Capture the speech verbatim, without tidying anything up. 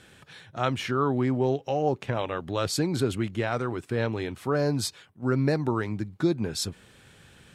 I'm sure we will all count our blessings as we gather with family and friends, remembering the goodness of